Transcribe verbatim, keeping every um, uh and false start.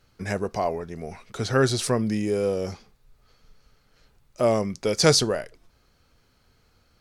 and have her power anymore, because hers is from the uh, um, the Tesseract.